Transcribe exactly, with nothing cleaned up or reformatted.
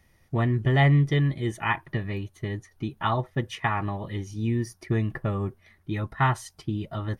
When blending is activated, the alpha channel is used to encode the opacity of a